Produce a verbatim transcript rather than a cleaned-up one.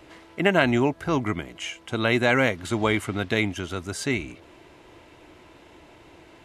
in an annual pilgrimage to lay their eggs away from the dangers of the sea.